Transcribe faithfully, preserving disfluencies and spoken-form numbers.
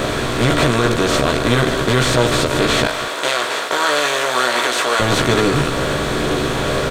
You can live this life. You're, you're self-sufficient. Yeah, I just where I was getting